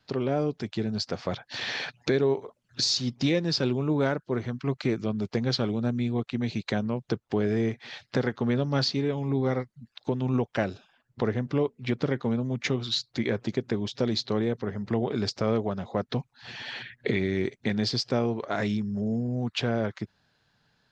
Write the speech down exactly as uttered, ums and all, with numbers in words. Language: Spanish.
otro lado te quieren estafar. Pero si tienes algún lugar, por ejemplo, que donde tengas algún amigo aquí mexicano, te puede, te recomiendo más ir a un lugar con un local. Por ejemplo, yo te recomiendo mucho sti- a ti que te gusta la historia, por ejemplo, el estado de Guanajuato. Eh, en ese estado hay mucha